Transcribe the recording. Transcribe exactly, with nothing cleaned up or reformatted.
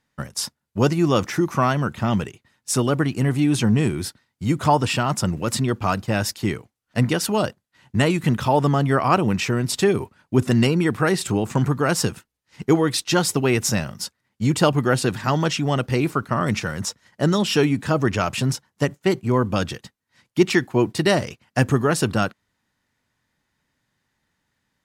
Whether you love true crime or comedy, celebrity interviews or news, you call the shots on what's in your podcast queue. And guess what? Now you can call them on your auto insurance too with the Name Your Price tool from Progressive. It works just the way it sounds. You tell Progressive how much you want to pay for car insurance, and they'll show you coverage options that fit your budget. Get your quote today at Progressive dot com.